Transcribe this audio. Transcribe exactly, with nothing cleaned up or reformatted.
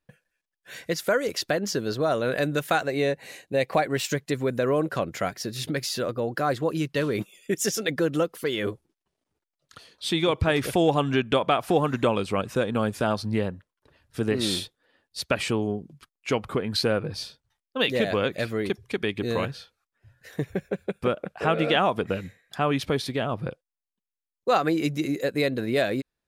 It's very expensive as well. And, and the fact that you're, they're quite restrictive with their own contracts, it just makes you sort of go, guys, what are you doing? This isn't a good look for you. So you got to pay four hundred about four hundred dollars, right? thirty-nine thousand yen for this mm. special job quitting service. I mean, it yeah, could work. Every, could, could be a good yeah. price. But how do you get out of it then? How are you supposed to get out of it? Well, I mean, at the end of the year,